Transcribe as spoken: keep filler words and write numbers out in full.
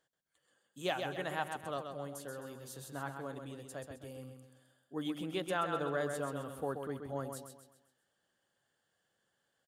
Yeah, they're going to have to put up points early. This is not going to be the type of game where you can get down to the red zone and afford three points